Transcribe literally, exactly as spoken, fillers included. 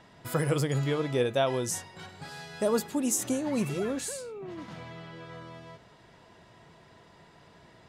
I'm afraid I wasn't gonna be able to get it. That was that was pretty scary, viewers.